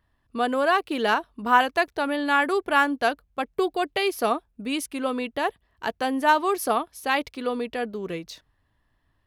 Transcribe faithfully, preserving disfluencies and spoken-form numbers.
Monera किला भारतक तमिलनाडु प्रान्तक पट्टुकोट्टईसँ बीस किलोमीटर आ तंजावुरसँ साठि किलोमीटर दूर अछि।